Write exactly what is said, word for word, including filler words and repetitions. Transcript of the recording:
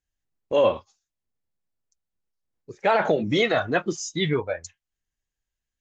Ó, os caras combinam? Não é possível, velho.